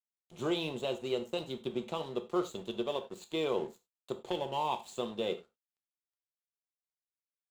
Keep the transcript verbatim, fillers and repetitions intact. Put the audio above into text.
dreams as the incentive to become the person, to develop the skills, to pull them off someday.